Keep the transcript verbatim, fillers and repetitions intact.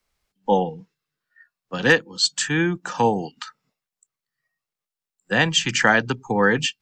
bowl, but it was too cold. Then she tried the porridge